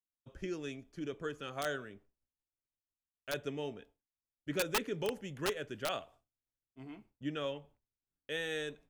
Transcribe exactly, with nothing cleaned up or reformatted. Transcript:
appealing to the person hiring at the moment, because they can both be great at the job, mm-hmm. you know, and